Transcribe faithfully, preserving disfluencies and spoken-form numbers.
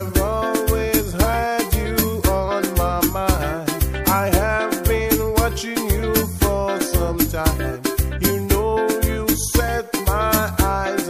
You know you set my eyes